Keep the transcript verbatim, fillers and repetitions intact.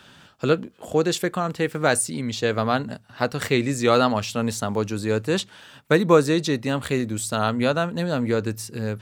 حالا خودش فکر کنم طیف وسیعی میشه و من حتی خیلی زیادم آشنا نیستم با جزئیاتش، ولی بازیای جدی هم خیلی دوست دارم. یادم نمیدونم یادت